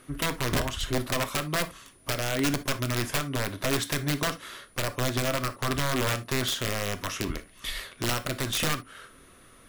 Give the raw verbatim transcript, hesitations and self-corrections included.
que pues vamos a seguir trabajando para ir pormenorizando detalles técnicos para poder llegar a un acuerdo lo antes eh, posible. La pretensión